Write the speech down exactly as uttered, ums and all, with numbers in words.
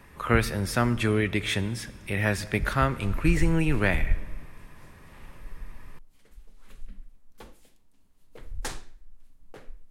Of course, in some jurisdictions, it has become increasingly rare.